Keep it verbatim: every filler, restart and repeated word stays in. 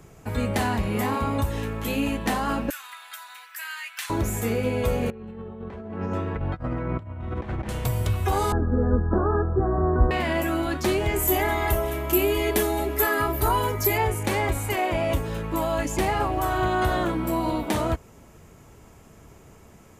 A vida real que dá bronca e conselhos. Hoje eu só quero dizer que nunca vou te esquecer, pois eu amo você.